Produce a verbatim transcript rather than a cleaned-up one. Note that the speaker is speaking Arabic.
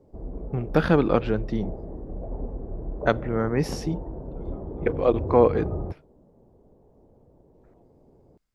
منتخب الأرجنتين قبل ما ميسي يبقى القائد.